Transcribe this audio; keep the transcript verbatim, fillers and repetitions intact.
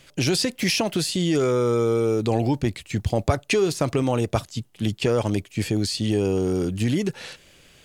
Je sais que tu chantes aussi euh, dans le groupe et que tu prends pas que simplement les parties, les chœurs, mais que tu fais aussi euh, du lead.